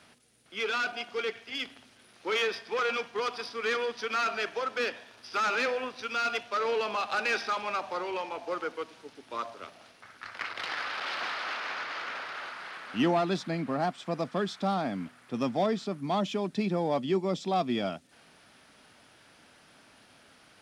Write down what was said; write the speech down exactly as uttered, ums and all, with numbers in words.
I radni kolektiv koji je stvoren u procesu revolucionarne borbe sa revolucionarnim parolama, a ne samo na parolama borbe protiv okupatora. You are listening, perhaps for the first time, to the voice of Marshal Tito of Yugoslavia.